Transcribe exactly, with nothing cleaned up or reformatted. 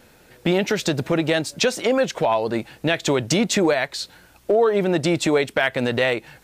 be interested to put against just image quality next to a D two X or even the D two H back in the day